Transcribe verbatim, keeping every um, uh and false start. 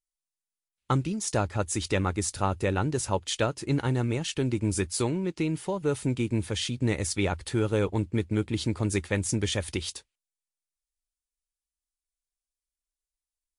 Am Dienstag hat sich der Magistrat der Landeshauptstadt in einer mehrstündigen Sitzung mit den Vorwürfen gegen verschiedene S W-Akteure und mit möglichen Konsequenzen beschäftigt.